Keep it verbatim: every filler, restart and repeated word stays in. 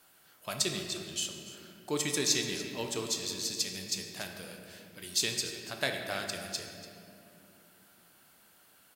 环境的影响是什么？过去这些年，欧洲其实是节能减碳的领先者，它带领大家节能减碳。